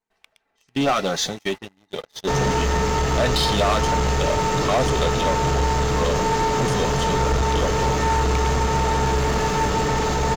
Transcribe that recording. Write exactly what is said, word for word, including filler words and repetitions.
叙利亚的神学奠基者是从安提阿传的塔索的第二部和布索是的第二部。